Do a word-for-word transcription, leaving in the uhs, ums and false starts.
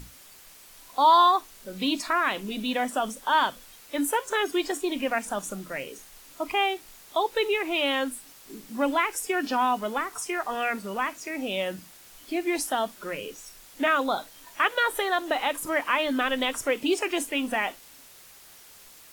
all the time. We beat ourselves up. And sometimes we just need to give ourselves some grace. Okay? Open your hands, relax your jaw, relax your arms, relax your hands. Give yourself grace. Now look, I'm not saying I'm the expert. I am not an expert. These are just things that